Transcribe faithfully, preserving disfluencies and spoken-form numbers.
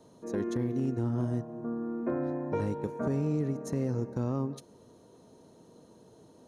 It's our journey on, like a fairy tale come